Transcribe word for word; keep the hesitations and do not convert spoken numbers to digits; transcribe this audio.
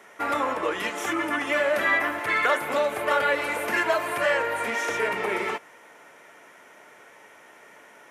Ну, і чує, та знов стара істина в серці щемить.